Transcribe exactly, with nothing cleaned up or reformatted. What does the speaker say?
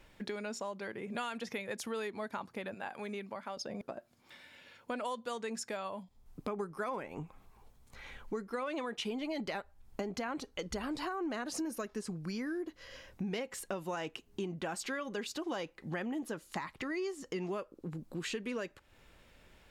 doing us all dirty. No, I'm just kidding. It's really more complicated than that. We need more housing. But when old buildings go. But we're growing. We're growing and we're changing and down. And down, downtown Madison is like this weird mix of like industrial. There's still like remnants of factories in what should be like